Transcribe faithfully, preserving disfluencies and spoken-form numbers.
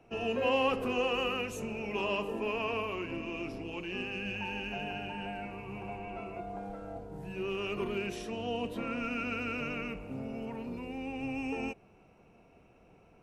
Au matin, sous la feuille jaunie, viendrait chanter.